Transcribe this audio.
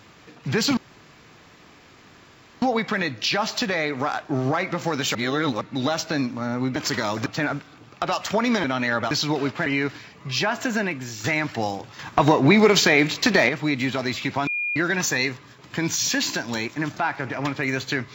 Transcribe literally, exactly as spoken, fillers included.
This is what we printed just today, right, right before the show. Less than uh, minutes ago, about twenty minutes on air. About this is what we printed you, just as an example of what we would have saved today if we had used all these coupons. You're going to save consistently, and in fact, I want to tell you this too.